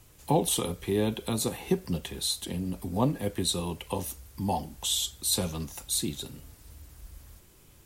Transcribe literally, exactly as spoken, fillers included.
Also appeared as a hypnotist in one episode of Monk's seventh season.